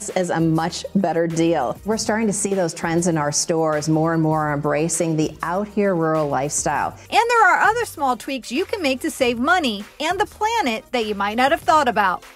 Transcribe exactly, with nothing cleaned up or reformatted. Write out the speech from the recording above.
is a much better deal. We're starting to see those trends in our stores. More and more are embracing the out here rural lifestyle. And there are other small tweaks you can make to save money and the planet that you might not have thought about.